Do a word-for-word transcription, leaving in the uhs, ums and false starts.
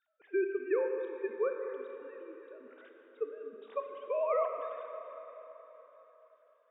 Förutom jag som vill vara en som en som ska försvara oss.